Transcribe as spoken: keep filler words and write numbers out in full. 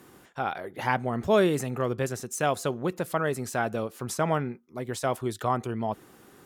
uh, have more employees and grow the business itself. So with the fundraising side, though, from someone like yourself who's gone through multiple